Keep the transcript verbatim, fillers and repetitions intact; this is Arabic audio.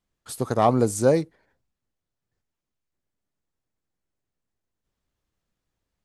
قصته كانت عامله ازاي؟